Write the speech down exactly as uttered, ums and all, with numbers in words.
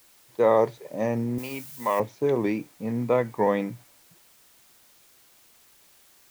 Charge and kneed Marcelli in the groin.